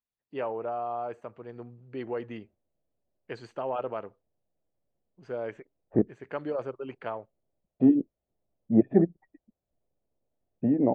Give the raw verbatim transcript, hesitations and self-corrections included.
y ahora están poniendo un B Y D. Eso está bárbaro. O sea, ese, Sí, ese cambio va a ser delicado. sí, y ese, sí, no,